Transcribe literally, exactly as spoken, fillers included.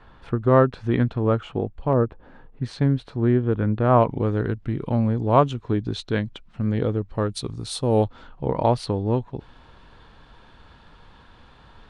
With regard to the intellectual part, he seems to leave it in doubt whether it be only logically distinct from the other parts of the soul, or also local.